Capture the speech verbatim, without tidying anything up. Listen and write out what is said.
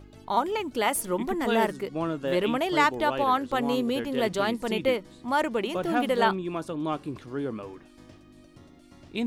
Online class ரொம்ப நல்லா இருக்கு. வெறுமனே லேப்டாப் ஆன் பண்ணி மீட்டிங்ல ஜாயின் பண்ணிட்டு மறுபடியும் தூங்கிடலாம்.